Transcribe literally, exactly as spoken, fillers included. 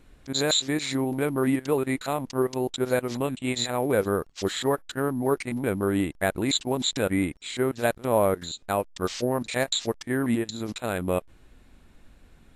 possess visual memory ability comparable to that of monkeys. However, for short-term working memory, at least one study showed that dogs outperform cats for periods of time.